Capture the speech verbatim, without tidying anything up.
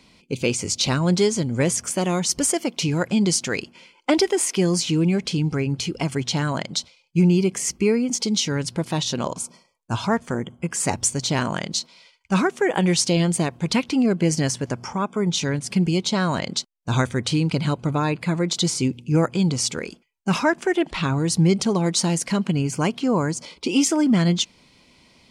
It faces challenges and risks that are specific to your industry and to the skills you and your team bring to every challenge. You need experienced insurance professionals. The Hartford accepts the challenge. The Hartford understands that protecting your business with the proper insurance can be a challenge. The Hartford team can help provide coverage to suit your industry. The Hartford empowers mid to large-size companies like yours to easily manage